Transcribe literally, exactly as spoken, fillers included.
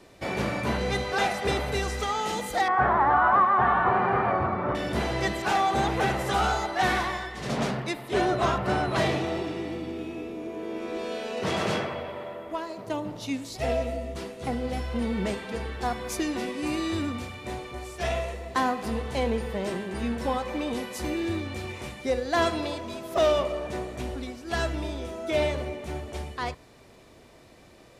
It makes me feel so sad. It's gonna hurt so bad if you walk away. Why don't you stay and let me make it up to you? I'll do anything you want me to. You love me before, please love me again.